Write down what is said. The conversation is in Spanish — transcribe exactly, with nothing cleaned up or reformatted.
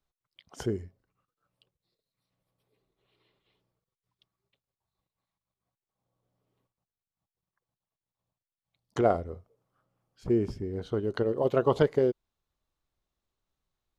Sí, claro. Sí, sí, eso yo creo. Otra cosa es que